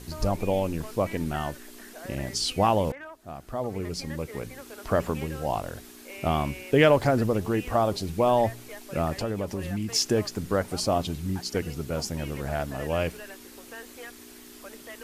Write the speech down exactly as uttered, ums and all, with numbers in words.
Just dump it all in your fucking mouth and swallow, uh, probably with some liquid, preferably water. Um, they got all kinds of other great products as well. Uh, talking about those meat sticks, the breakfast sausage meat stick is the best thing I've ever had in my life.